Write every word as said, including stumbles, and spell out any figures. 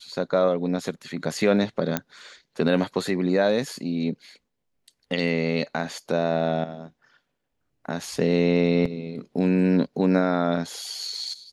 He sacado algunas certificaciones para tener más posibilidades y eh, hasta hace un- unas